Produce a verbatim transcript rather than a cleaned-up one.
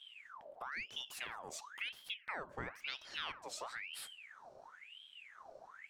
Because I was good to know words make hard decisions.